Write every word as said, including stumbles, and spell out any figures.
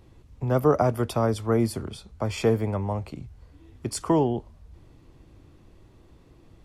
Never advertise razors by shaving a monkey. It's cruel.